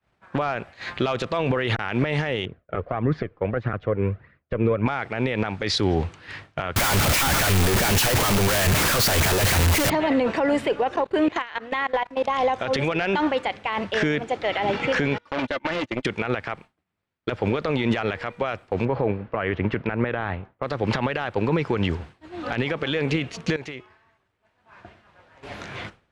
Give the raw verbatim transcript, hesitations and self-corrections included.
ว่าเราจะต้องบริหารไม่ให้ความรู้สึกของประชาชนจำนวนมากนั้นเนี่ยนำไปสู่การปะทะกันหรือการใช้ความรุนแรงเข้าใส่กันและกันคือถ้าวันหนึ่งเขารู้สึกว่าเขาพึ่งพาอำนาจรัฐไม่ได้แล้วเขาต้องไปจัดการเองมันจะเกิดอะไรขึ้นคือคงจะไม่ให้ถึงจุดนั้นแหละครับและผมก็ต้องยืนยันแหละครับว่าผมก็คงปล่อยถึงจุดนั้นไม่ได้เพราะถ้าผมทำไม่ได้ผมก็ไม่ควรอยู่อันนี้ก็เป็นเรื่องที่เรื่องที่